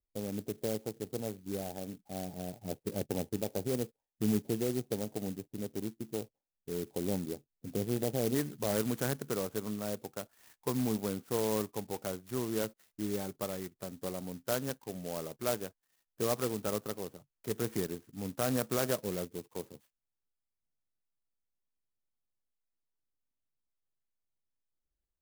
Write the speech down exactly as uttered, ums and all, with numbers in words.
Normalmente todas estas personas viajan a, a, a, a tomar sus vacaciones y muchos de ellos toman como un destino turístico eh, Colombia. Entonces vas a venir, va a haber mucha gente, pero va a ser una época con muy buen sol, con pocas lluvias, ideal para ir tanto a la montaña como a la playa. Te voy a preguntar otra cosa, ¿qué prefieres, montaña, playa o las dos cosas?